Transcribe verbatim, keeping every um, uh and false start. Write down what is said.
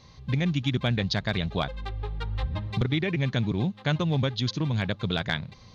dengan gigi depan dan cakar yang kuat. Berbeda dengan kanguru, kantong wombat justru menghadap ke belakang.